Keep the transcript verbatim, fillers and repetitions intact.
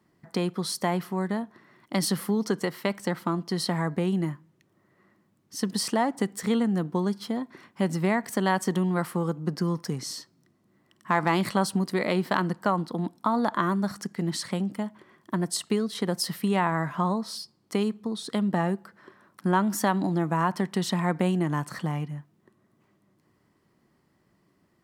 Haar tepels stijf worden en ze voelt het effect ervan tussen haar benen. Ze besluit het trillende bolletje het werk te laten doen waarvoor het bedoeld is. Haar wijnglas moet weer even aan de kant om alle aandacht te kunnen schenken aan het speeltje dat ze via haar hals, tepels en buik langzaam onder water tussen haar benen laat glijden.